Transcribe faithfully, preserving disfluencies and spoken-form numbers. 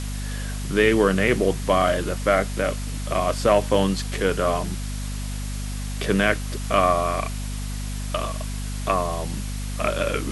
they were enabled by the fact that uh, cell phones could um, connect uh, uh, um, uh,